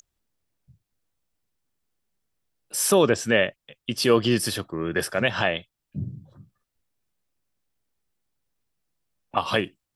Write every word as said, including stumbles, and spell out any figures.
そうですね。一応技術職ですかね。はい。あ、はい。